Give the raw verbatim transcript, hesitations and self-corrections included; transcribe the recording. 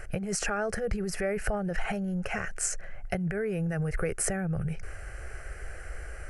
In his childhood, he was very fond of hanging cats and burying them with great ceremony.